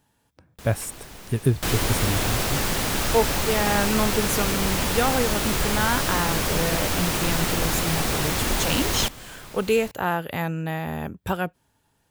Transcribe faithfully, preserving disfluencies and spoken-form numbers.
bäst ger uttryck för sina känslor. Och eh, någonting som jag har jobbat mycket med är eh, en klientkurs som heter Reach for Change. Och det är en eh, para-